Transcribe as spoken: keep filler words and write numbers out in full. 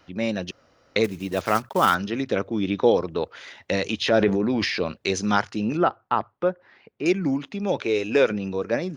di manager editi da Franco Angeli, tra cui ricordo eh, H R Evolution e Smarting App, e l'ultimo che è Learning Organization,